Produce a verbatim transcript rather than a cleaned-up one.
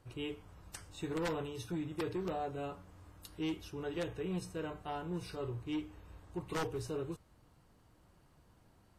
che si trovava negli studi di Via Teulada e su una diretta Instagram ha annunciato che purtroppo è stata